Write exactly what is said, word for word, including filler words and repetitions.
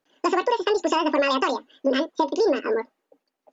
Les obertures estan disposades de forma aleatòria, donant cert ritme al mur.